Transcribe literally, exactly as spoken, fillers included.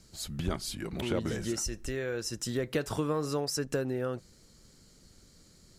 Bien sûr, mon oui, cher Blaise. C'était, euh, c'était il y a quatre-vingts ans cette année, hein.